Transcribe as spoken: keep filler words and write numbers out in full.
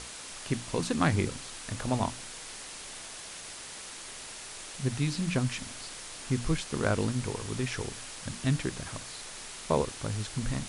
Keep close at my heels and come along. With these injunctions, he pushed the rattling door with his shoulder and entered the house, followed by his companion.